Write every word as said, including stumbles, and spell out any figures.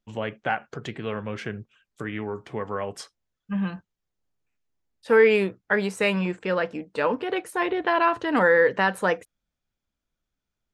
like that particular emotion for you or whoever else. Mm-hmm. So are you are you saying you feel like you don't get excited that often, or that's like